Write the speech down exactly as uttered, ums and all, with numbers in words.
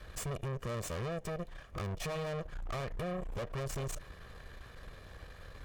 incarcerated, on trial, or in the process